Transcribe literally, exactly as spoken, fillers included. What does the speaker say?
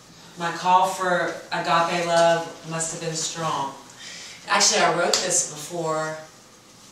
My call for agape love must have been strong. Actually, I wrote this before